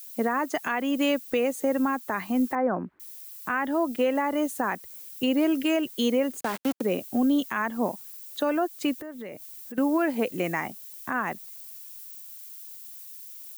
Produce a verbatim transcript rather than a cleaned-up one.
ᱨᱟᱡᱽ ᱟᱹᱨᱤ ᱨᱮ ᱯᱮ ᱥᱮᱨᱢᱟ ᱛᱟᱦᱮᱱ ᱛᱟᱭᱚᱢ ᱟᱨᱦᱚᱸ ᱜᱮᱞᱟᱨᱮ ᱥᱟᱴ ᱤᱨᱟᱹᱞᱜᱮᱞ ᱤᱨᱟᱹᱞ ᱥᱟᱹᱦᱤᱛ ᱨᱮ ᱩᱱᱤ ᱟᱨᱦᱚᱸ ᱪᱚᱞᱚᱛ ᱪᱤᱛᱟᱹᱨ ᱨᱮ ᱨᱩᱣᱟᱹᱲ ᱦᱮᱡ ᱞᱮᱱᱟᱭ ᱟᱨ